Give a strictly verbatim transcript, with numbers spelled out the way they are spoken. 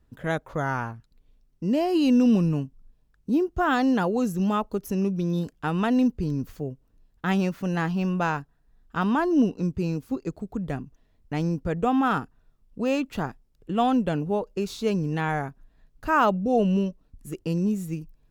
nkrakra. Neyi no mu no, nyimpa na wodzi mu akoto no bi nyi aman mpanyimfo, ahemfo na ahemba, aman mu mpanyimfo ekukudam na nyimpadɔm a woetwa London hɔ ehyia nyinara. Kaa bɔɔ mu dze enyidzi